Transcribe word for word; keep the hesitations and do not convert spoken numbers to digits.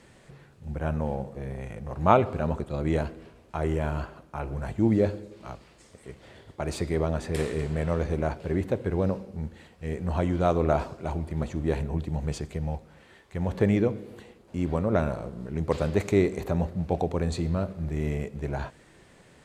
Un verano eh, normal, esperamos que todavía haya algunas lluvias, eh, parece que van a ser eh, menores de las previstas, pero bueno, eh, nos ha ayudado la, las últimas lluvias en los últimos meses que hemos, que hemos tenido, y bueno, la, lo importante es que estamos un poco por encima de, de las